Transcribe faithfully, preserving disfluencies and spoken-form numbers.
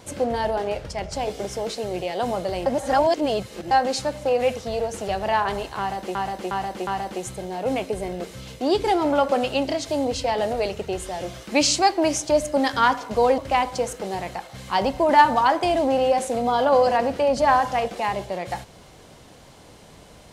చేసుకున్నారు అనే చర్చ ఇప్పుడు సోషల్ మీడియాలో మొదలైంది. విశ్వక్ ఫేవరెట్ హీరోస్ ఎవరా అని ఆరాతి ఆరాతి ఆరాతి ఆరాతిస్తున్నారు నెటిజన్లు. ఈ క్రమంలో కొన్ని ఇంట్రెస్టింగ్ విషయాలను వెలికి తీశారు. విశ్వక్ మిస్ చేసుకున్న ఆ గోల్డ్ క్యాచ్ చేసుకున్నారట. అది కూడా వాల్తేరు వీరయ్య సినిమాలో రవితేజ టైప్ క్యారెక్టర్ అట.